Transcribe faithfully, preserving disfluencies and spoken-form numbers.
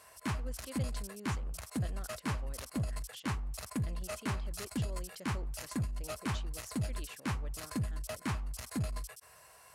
He was given to musing, but not to avoidable action, and he seemed habitually to hope for something which he was pretty sure would not happen.